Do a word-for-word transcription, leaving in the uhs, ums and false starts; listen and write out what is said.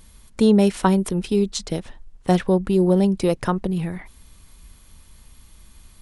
Thee may find some fugitive that will be willing to accompany her.